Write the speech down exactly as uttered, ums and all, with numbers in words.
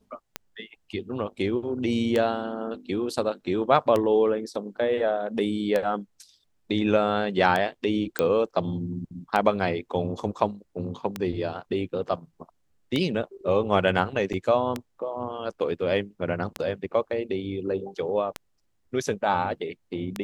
Kiểu đúng rồi, kiểu đi ờ, kiểu sao ta, kiểu vác ba lô lên xong cái ờ, đi ờ, đi là dài á, đi cỡ tầm hai ba ngày, còn không không còn không thì ờ, đi cỡ tầm tiếng nữa. Ở ngoài Đà Nẵng này thì có có tụi tụi em, ngoài Đà Nẵng tụi em thì có cái đi lên chỗ ờ, núi Sơn Trà á chị, thì đi